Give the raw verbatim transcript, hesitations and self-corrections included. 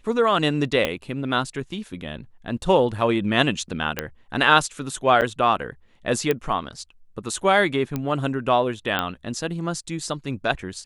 Further on in the day came the master thief again, and told how he had managed the matter, and asked for the squire's daughter, as he had promised. But the squire gave him one hundred dollars down, and said he must do something better